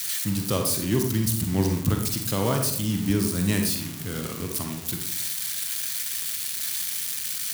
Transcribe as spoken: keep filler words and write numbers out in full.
медитации, ее, в принципе, можно практиковать и без занятий. Там,